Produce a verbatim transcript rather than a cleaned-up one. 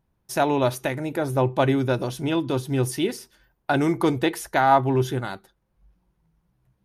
Cèl·lules tècniques del període dos mil a dos mil sis, en un context que ha evolucionat.